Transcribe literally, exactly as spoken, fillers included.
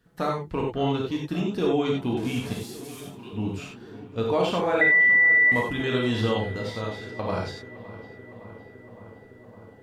está propondo aqui trinta e oito itens, produtos. Qual é uma primeira visão dessa cesta básica?